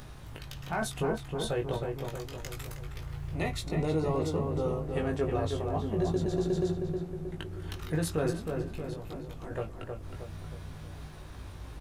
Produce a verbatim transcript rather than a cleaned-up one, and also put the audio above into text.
astrocytoma. Next, there is also the hemangioblastoma. It is, it is present in case of adult.